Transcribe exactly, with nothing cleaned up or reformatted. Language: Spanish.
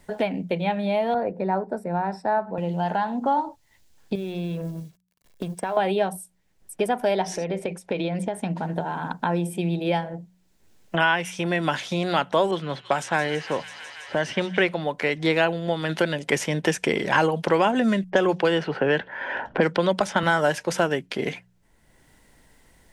Ten- tenía miedo de que el auto se vaya por el barranco y, y chau, adiós. Así que esa fue de las peores experiencias en cuanto a, a visibilidad. Ay, sí, me imagino, a todos nos pasa eso. O sea, siempre como que llega un momento en el que sientes que algo, probablemente algo puede suceder, pero pues no pasa nada, es cosa de que